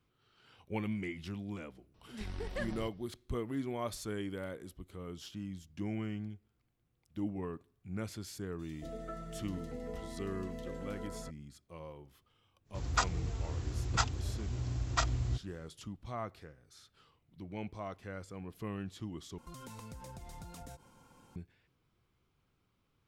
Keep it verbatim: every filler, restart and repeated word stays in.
on a major level. You know, the reason why I say that is because she's doing the work necessary to preserve the legacies of upcoming artists in the city. She has two podcasts. The one podcast I'm referring to is so